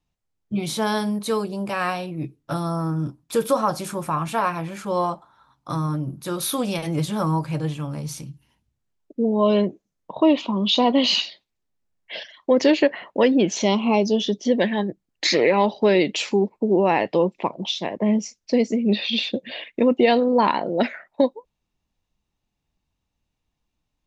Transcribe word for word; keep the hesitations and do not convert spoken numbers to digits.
女生就应该与嗯，就做好基础防晒，还是说嗯，就素颜也是很 OK 的这种类型？我会防晒，但是我就是我以前还就是基本上只要会出户外都防晒，但是最近就是有点懒了。